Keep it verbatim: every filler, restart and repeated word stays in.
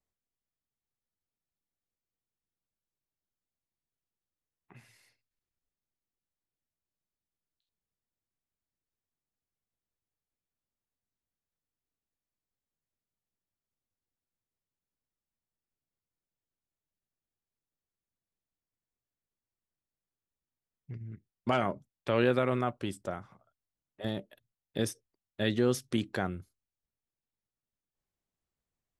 Mm, Bueno, te voy a dar una pista. Eh, es, ellos pican.